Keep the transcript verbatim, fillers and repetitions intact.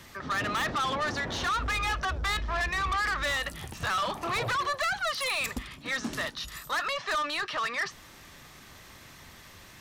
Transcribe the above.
A friend of my followers are chomping at the bit for a new murder vid, so we built a death machine! Here's a sitch. Let me film you killing your...